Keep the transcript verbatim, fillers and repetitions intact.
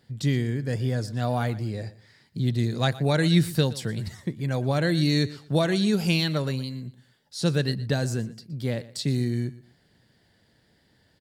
do that he has no idea you do? Like, what are you filtering? You know, what are you, what are you handling so that it doesn't get to